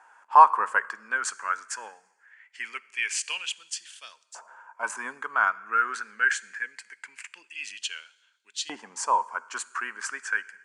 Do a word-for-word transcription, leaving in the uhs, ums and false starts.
Harker affected no surprise at all. He looked the astonishment he felt, as the younger man rose and motioned him to the comfortable easy chair, which he himself had just previously taken.